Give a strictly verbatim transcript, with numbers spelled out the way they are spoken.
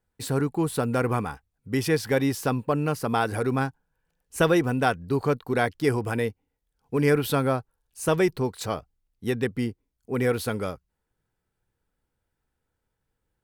सहरूको सन्दर्भमा, विशेष गरी सम्पन्न समाजहरूमा, सबैभन्दा दुखद कुरा के हो भने उनीहरूसँग सबै थोक छ, यद्यपि उनीहरूसँग